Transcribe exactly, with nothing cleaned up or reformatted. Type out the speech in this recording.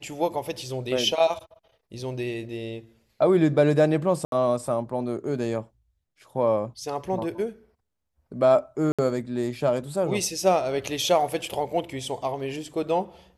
tu vois qu'en fait, ils ont des Ouais. chars, ils ont des, des... Ah oui, le, bah, le dernier plan, c'est un, c'est un plan de eux d'ailleurs. Je crois. C'est un plan de eux? Bah, eux avec les chars et tout ça, Oui, genre. c'est ça. Avec les chars, en fait, tu te rends compte qu'ils sont armés jusqu'aux dents